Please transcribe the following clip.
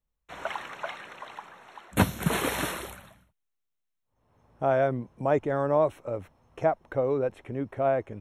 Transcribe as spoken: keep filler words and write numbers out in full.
Hi, I'm Mike Aronoff of CAPCO, that's Canoe, Kayak, and